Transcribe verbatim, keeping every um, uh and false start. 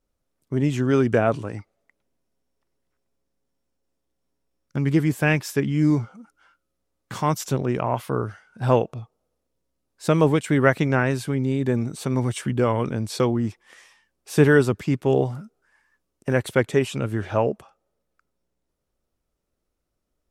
We need you really badly. And we give you thanks that you constantly offer help, some of which we recognize we need and some of which we don't. And so we sit here as a people in expectation of your help.